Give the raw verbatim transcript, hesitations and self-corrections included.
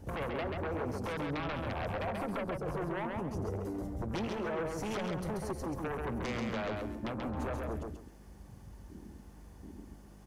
for a lightweight and sturdy monopod that also doubles as a walking stick. The B E O C M two sixty-four from Bandai might be just what